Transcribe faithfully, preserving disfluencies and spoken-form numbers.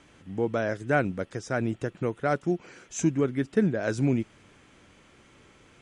بۆ بایەخدان بە کەسانی تەکنۆکرات و سوودوەرگرتن لە ئەزموونی